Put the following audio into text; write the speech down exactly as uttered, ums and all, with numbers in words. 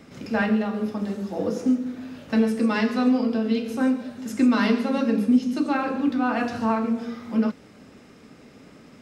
Die Kleinen lernen von den Großen. Dann das gemeinsame Unterwegssein, das gemeinsame, wenn es nicht so gut war, ertragen und auch